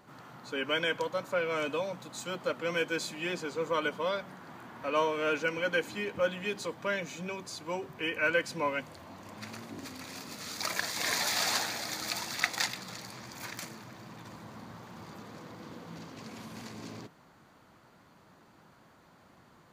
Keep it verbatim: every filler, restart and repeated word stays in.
C'est bien important de faire un don tout de suite après m'être essuyé, c'est ça que je vais aller faire. Alors, euh, j'aimerais défier Olivier Turpin, Gino Thibault et Alex Morin.